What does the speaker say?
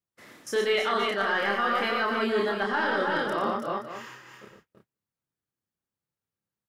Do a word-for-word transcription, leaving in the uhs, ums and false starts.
Så det är alltid det här, ja, okej, okay, jag har ljuden det här rummet då.